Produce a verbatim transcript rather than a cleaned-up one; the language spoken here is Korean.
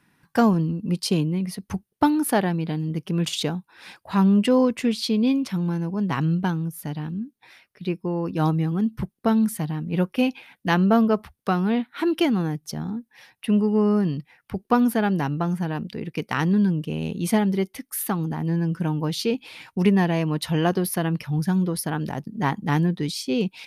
가까운 위치에 있는 그래서 북방 사람이라는 느낌을 주죠. 광조 출신인 장만옥은 남방 사람 그리고 여명은 북방 사람 이렇게 남방과 북방을 함께 넣어 놨죠. 중국은 북방 사람 남방 사람도 이렇게 나누는 게 이 사람들의 특성 나누는 그런 것이 우리나라의 뭐 전라도 사람 경상도 사람 나누 나 나누듯이